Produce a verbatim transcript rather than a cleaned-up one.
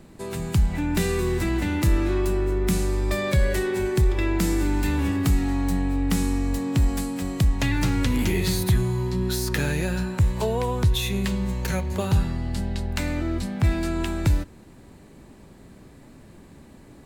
Есть узкая очень тропа,